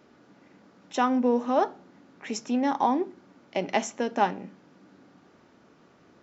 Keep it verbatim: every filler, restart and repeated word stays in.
Zhang Bohe Christina Ong and Esther Tan